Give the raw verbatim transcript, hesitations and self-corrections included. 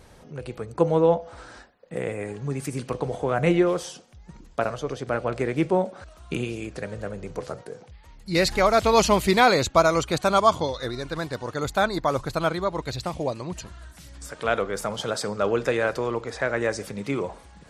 un equipo incómodo, eh, muy difícil por cómo juegan ellos, para nosotros y para cualquier equipo, y tremendamente importante. Y es que ahora todos son finales, para los que están abajo, evidentemente porque lo están, y para los que están arriba porque se están jugando mucho. Está claro que estamos en la segunda vuelta y ahora todo lo que se haga ya es definitivo.